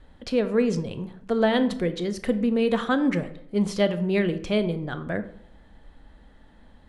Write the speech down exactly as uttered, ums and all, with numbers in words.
of reasoning, the land bridges could be made a hundred instead of merely ten in number.